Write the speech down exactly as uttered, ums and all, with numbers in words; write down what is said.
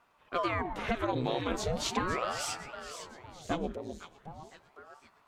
There are pivotal moments in stories that will